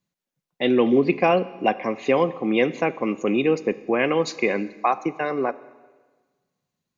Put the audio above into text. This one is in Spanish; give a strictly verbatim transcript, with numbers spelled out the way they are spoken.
En lo musical, la canción comienza con sonidos de cuernos que enfatizan la